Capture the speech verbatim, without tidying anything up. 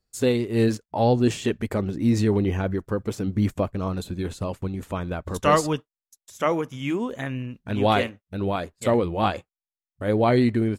say is all this shit becomes easier when you have your purpose, and be fucking honest with yourself when you find that purpose. Start with start with you and and you why can. and why start yeah. with why, right? Why are you doing